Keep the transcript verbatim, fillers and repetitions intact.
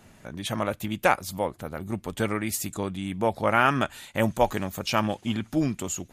diciamo, l'attività svolta dal gruppo terroristico di Boko Haram. È un po' che non facciamo il punto su